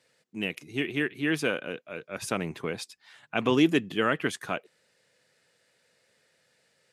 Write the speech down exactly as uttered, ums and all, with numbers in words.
Nick, here, here, here's a, a, a stunning twist. I believe the director's cut